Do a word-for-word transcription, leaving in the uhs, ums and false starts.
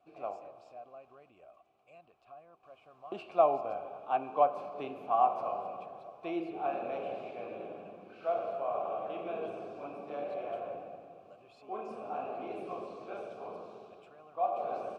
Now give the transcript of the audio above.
Ich glaube. Ich glaube an Gott, den Vater, den Allmächtigen, Schöpfer Himmels und der Erde, und an Jesus Christus, Gottes